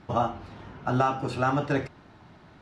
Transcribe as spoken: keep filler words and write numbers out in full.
अल्लाह आपको सलामत रखे।